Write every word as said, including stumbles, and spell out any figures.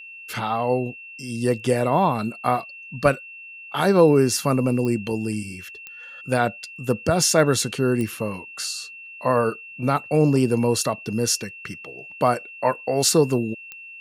how you get on. Uh, but I've always fundamentally believed that the best cybersecurity folks are not only the most optimistic people, but are also the